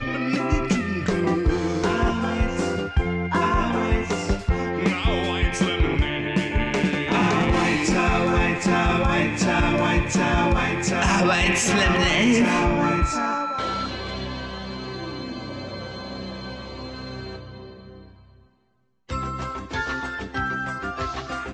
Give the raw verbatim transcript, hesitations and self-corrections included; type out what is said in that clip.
White lemonade.